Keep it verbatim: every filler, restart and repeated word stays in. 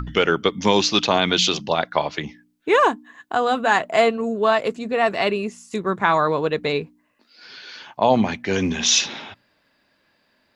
bitter, but most of the time it's just black coffee. Yeah, I love that. And what if you could have any superpower, what would it be? Oh my goodness.